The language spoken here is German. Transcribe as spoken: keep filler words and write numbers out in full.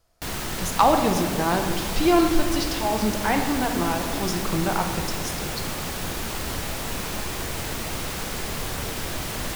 Das Audiosignal wird vierundvierzigtausendeinhundert Mal pro Sekunde abgetastet.